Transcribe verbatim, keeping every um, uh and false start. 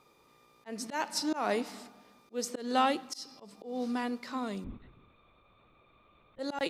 And that life was the light of all mankind. The light